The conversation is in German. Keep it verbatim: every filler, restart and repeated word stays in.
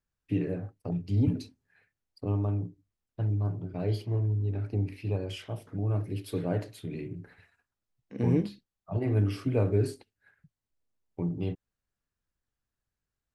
viel er verdient, sondern man kann jemanden rechnen, je nachdem, wie viel er es schafft, monatlich zur Seite zu legen. Mhm. Und vor allem, wenn du Schüler bist und neben